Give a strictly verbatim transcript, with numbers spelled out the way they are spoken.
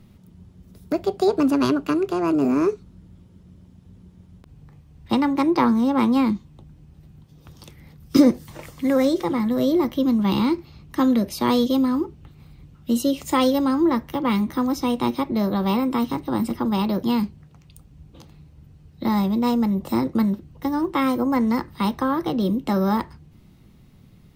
Bước kế tiếp mình sẽ vẽ một cánh kế bên nữa. Vẽ năm cánh tròn nha các bạn nha. Lưu ý, các bạn lưu ý là khi mình vẽ không được xoay cái móng. Vì khi xoay cái móng là các bạn không có xoay tay khách được, là vẽ lên tay khách các bạn sẽ không vẽ được nha. Rồi bên đây mình sẽ mình cái ngón tay của mình á phải có cái điểm tựa.